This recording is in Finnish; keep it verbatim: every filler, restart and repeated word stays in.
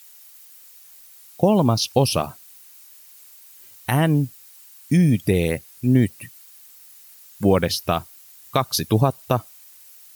Kolmas osa. N Y T nyt vuodesta kaksituhatta